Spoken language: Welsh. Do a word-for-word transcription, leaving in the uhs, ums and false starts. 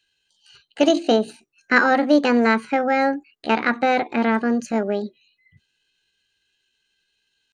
Griffith a orddu gan Ladd Hywel ger Aber yr Afon Tywi.